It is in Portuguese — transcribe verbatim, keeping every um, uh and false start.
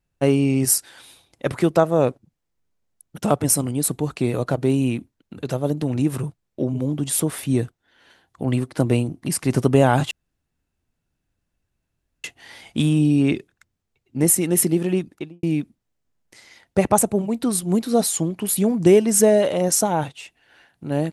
Mas é porque eu tava, eu tava pensando nisso porque eu acabei, eu tava lendo um livro, O Mundo de Sofia, um livro que também, escrita também é arte. E nesse, nesse livro ele, ele perpassa por muitos, muitos assuntos e um deles é, é essa arte, né?